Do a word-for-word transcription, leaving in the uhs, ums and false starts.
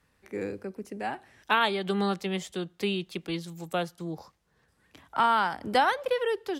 как у тебя. А, я думала, ты имеешь в виду ты, типа, из вас двух. А, да, Андрей вроде тоже